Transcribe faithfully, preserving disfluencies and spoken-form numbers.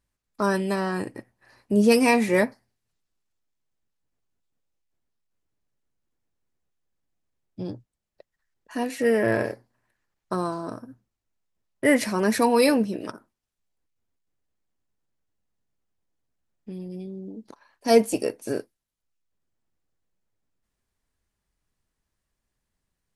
嗯，那你先开始。嗯，它是呃日常的生活用品嘛？嗯，它有几个字？